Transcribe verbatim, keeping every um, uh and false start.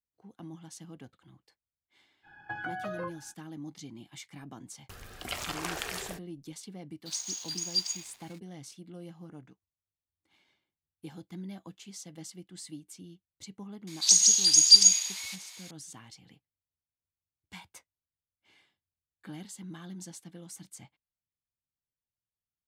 ruku a mohla se ho dotknout. Na těle měl stále modřiny a škrábance, které mu způsobily děsivé bytosti obývající starobylé sídlo jeho rodu. Jeho temné oči se ve svitu svící při pohledu na obřivlou vysílačku přesto rozzářily. Pet! Claire se málem zastavilo srdce.